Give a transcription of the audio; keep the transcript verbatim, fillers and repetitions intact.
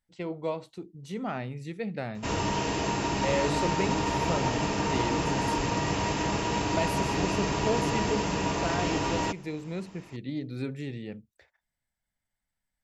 Que eu gosto demais, de verdade. É, eu sou bem fã deles, assim. Mas se você fosse me perguntar e eu tivesse que dizer os meus preferidos, eu diria